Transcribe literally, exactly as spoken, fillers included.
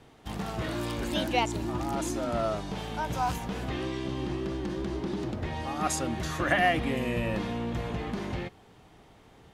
Sea dragon. Awesome. That's awesome. Awesome dragon.